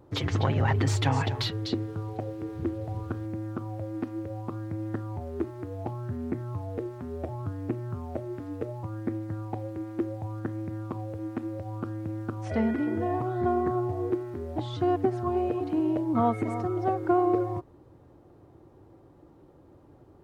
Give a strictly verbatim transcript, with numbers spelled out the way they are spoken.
For you at the start. Standing there alone, the ship is waiting, all systems are go.